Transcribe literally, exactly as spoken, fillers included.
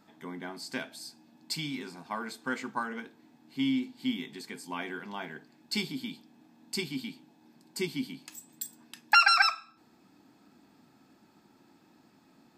going down steps. T is the hardest pressure part of it. He, he, it just gets lighter and lighter. Tee-hee-hee, tee-hee-hee, tee-hee-hee.